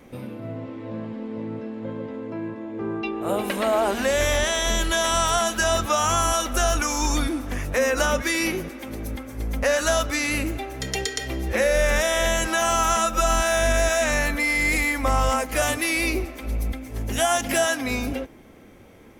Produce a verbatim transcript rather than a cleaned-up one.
אבל אין הדבר תלוי אלא בי, אלא בי. אין אבא, אין אמא, רק אני, רק אני.